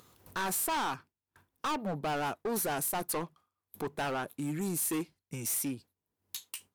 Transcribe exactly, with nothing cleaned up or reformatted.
Asaa amụbara ụzọ asatọ pụtara iri ise na isii.